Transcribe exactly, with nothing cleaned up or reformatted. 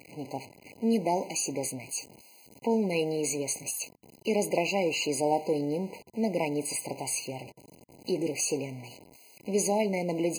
Ников не дал о себе знать. Полная неизвестность и раздражающий золотой нимб на границе стратосферы. Игры Вселенной. Визуальное наблюдение